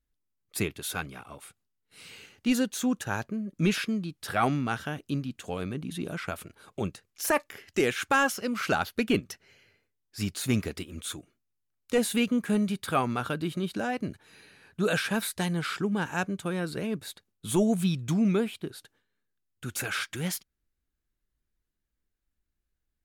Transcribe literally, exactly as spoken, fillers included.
zählte Sanja auf. Diese Zutaten mischen die Traummacher in die Träume, die sie erschaffen. Und zack, der Spaß im Schlaf beginnt. Sie zwinkerte ihm zu. Deswegen können die Traummacher dich nicht leiden. Du erschaffst deine Schlummerabenteuer selbst, so wie du möchtest. Du zerstörst